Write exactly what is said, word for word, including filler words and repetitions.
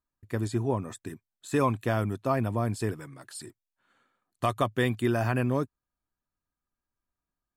kävisi huonosti, se on käynyt aina vain selvemmäksi. Takapenkillä hänen oikein